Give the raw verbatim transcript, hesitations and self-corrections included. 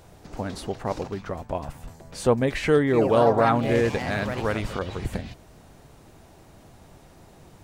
points will probably drop off. So make sure you're well-rounded and ready for everything.